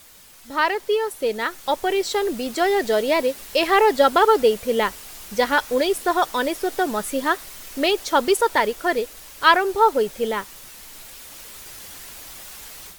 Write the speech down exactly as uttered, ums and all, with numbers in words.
ଭାରତୀୟ ସେନା ଅପରେସନ୍ ବିଜୟ ଜରିଆରେ ଏହାର ଜବାବ ଦେଇଥିଲା, ଯାହା ଉଣେଇଶଶହ ଅନେଶ୍ୱତ ମସିହା ମେ ଛବିଶ ତାରିଖରେ ଆରମ୍ଭ ହୋଇଥିଲା ।